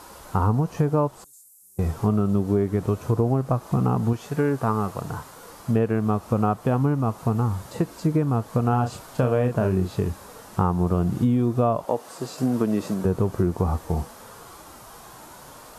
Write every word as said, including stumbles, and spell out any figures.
아무 죄가 없으시기에 어느 누구에게도 조롱을 받거나 무시를 당하거나 매를 맞거나 뺨을 맞거나 채찍에 맞거나 십자가에 달리실 아무런 이유가 없으신 분이신데도 불구하고